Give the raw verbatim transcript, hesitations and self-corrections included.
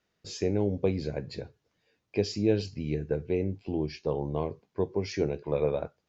Escena un paisatge, que si és dia de vent fluix del nord proporciona claredat.